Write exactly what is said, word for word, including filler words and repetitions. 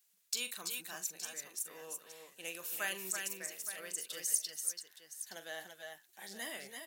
do come do from come personal experience, or, or you know your, your friends' experience, or is it just, just kind of a, kind of a I don't know.